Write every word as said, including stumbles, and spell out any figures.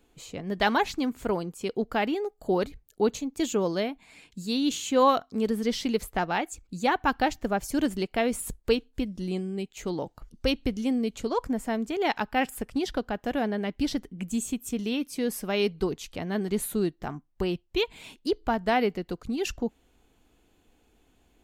На домашнем фронте у Карин корь очень тяжелая, ей еще не разрешили вставать. Я пока что вовсю развлекаюсь с Пеппи Длинный Чулок. Пеппи Длинный Чулок, на самом деле, окажется книжка, которую она напишет к десятилетию своей дочки. Она нарисует там Пеппи и подарит эту книжку